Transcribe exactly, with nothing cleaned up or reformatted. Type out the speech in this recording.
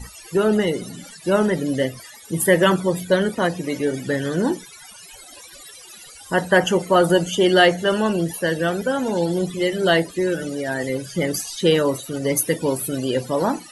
Görme, görmedim de. Instagram postlarını takip ediyorum ben onun. Hatta çok fazla bir şey like'lamam Instagram'da ama onunkileri like'lıyorum yani. Hem şey olsun, destek olsun diye falan.